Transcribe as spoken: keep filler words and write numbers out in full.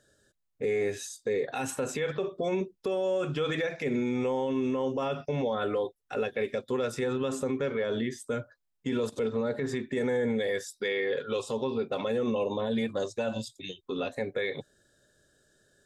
Este, hasta cierto punto, yo diría que no, no va como a lo, a la caricatura, sí es bastante realista. Y los personajes sí tienen este, los ojos de tamaño normal y rasgados, como pues, la gente